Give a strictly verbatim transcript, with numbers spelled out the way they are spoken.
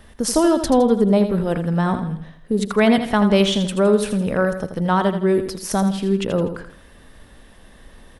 The soil told of the neighborhood of the mountain, whose granite foundations rose from the earth like the knotted roots of some huge oak.